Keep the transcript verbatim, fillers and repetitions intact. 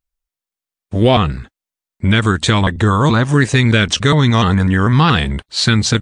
one. Never tell a girl everything that's going on in your mind, since it